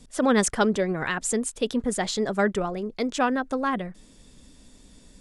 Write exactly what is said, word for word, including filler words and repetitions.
Someone has come during our absence, taking possession of our dwelling and drawn up the ladder.